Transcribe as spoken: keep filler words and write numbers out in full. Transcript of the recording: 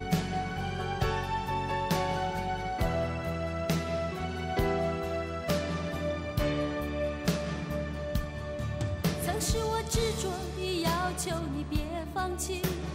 曾是我执着地要求你别放弃。